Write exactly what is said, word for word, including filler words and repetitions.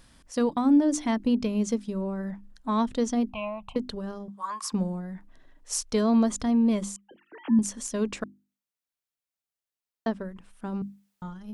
So on those happy days of yore, oft as I dare to dwell once more, still must I miss so true severed from my